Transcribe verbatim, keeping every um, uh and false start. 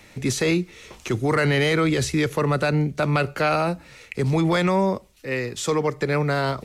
veintiséis, que ocurra en enero y así de forma tan, tan marcada, es muy bueno eh, solo por tener una,